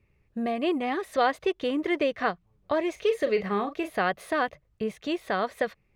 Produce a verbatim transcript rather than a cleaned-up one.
मैंने नया स्वास्थ्य केंद्र देखा और इसकी सुविधाओं के साथ साथ इसकी साफ सफाई